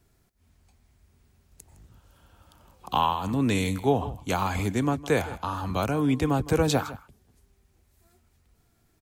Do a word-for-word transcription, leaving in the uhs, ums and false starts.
아노 네고 야해데 맞대 안바라 위데 맞더라자.